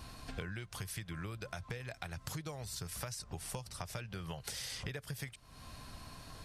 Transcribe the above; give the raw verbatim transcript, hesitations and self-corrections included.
Le préfet de l'Aude appelle à la prudence face aux fortes rafales de vent. Et la préfecture